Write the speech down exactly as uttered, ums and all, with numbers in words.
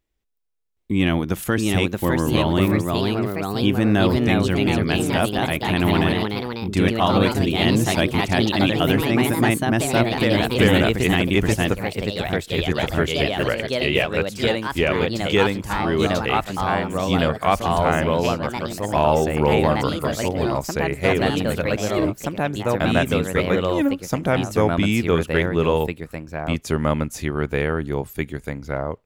you know, with the first you know, take the where, first we're rolling, where we're rolling, where we're rolling, even though even things though are being messed up, up, I kind of want to do it all the way to the end so I can catch any other things that might mess up. Fair enough. It's ninety percent. If it's the first take, you're right. First take, you're right. Yeah, let's getting getting through it. Oftentimes, you know, oftentimes roll on rehearsal. I'll roll on rehearsal and I'll say, hey, let's use it. Like sometimes there'll be those great little. Sometimes there'll be those great little beats or moments here or there. You'll figure things out.